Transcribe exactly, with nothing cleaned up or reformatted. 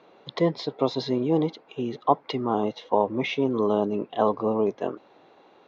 A tensor processing unit is optimized for machine learning algorithms.